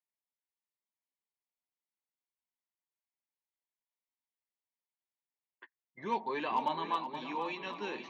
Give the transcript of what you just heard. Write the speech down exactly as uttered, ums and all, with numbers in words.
Yok öyle aman aman iyi oynadı.